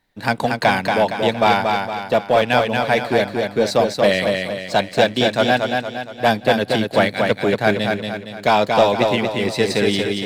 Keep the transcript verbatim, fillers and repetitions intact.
ทางโครงการบอกเพียงว่าจะปล่อยน้ำลงท้ายเขื่อนเพื่อซ่อมแซมสั่นเขื่อนดีเท่านั้นดังเจ้าหน้าที่แขวงอัตตปือท่านหนึ่งกล่าวต่อวิทยุเอเชียเสรี